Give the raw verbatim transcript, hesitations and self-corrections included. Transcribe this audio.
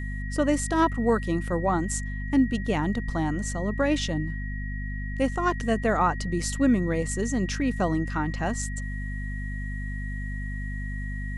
So they stopped working for once and began to plan the celebration. They thought that there ought to be swimming races and tree-felling contests,